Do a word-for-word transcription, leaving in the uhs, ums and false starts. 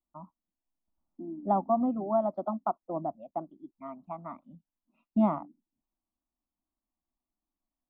เนาะเราก็ไม่รู้ว่าเราจะต้องปรับตัวแบบนี้กันไปอีกนานแค่ไหนเนี่ย